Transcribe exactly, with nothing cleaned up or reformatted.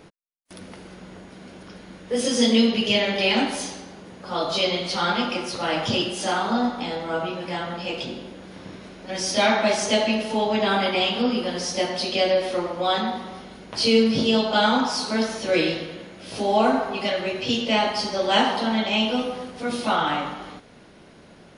This is a new beginner dance called Gin and Tonic. It's by Kate Sala and Robbie McGowan Hickey. I'm going to start by stepping forward on an angle. You're going to step together for one, two, heel bounce for three, four. You're going to repeat that to the left on an angle for five.